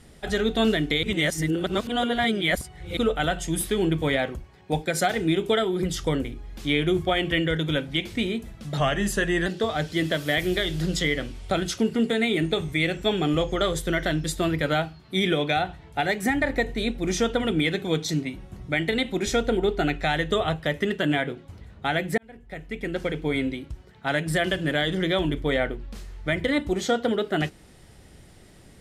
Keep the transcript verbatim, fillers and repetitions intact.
జరుగుతోందంటే అలా చూస్తూ ఉండిపోయారు. ఒక్కసారి మీరు కూడా ఊహించుకోండి, ఏడు పాయింట్ రెండు అడుగుల వ్యక్తి భారీ శరీరంతో అత్యంత వేగంగా యుద్ధం చేయడం తలుచుకుంటుంటేనే ఎంతో వీరత్వం మనలో కూడా వస్తున్నట్టు అనిపిస్తోంది కదా. ఈలోగా అలెగ్జాండర్ కత్తి పురుషోత్తముడు మీదకు వచ్చింది. వెంటనే పురుషోత్తముడు తన కాలితో ఆ కత్తిని తన్నాడు. అలెగ్జాండర్ కత్తి కింద పడిపోయింది. అలెగ్జాండర్ నిరాయుధుడిగా ఉండిపోయాడు. వెంటనే పురుషోత్తముడు తన